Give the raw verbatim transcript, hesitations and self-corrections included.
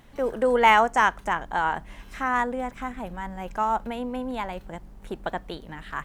ดูดูแล้วจากจากค่าเลือดค่าไขมันอะไรก็ไม่ไม่มีอะไรผิดปกตินะคะ